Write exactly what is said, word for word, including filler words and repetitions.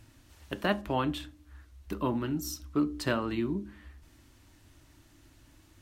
At that point, the omens will tell you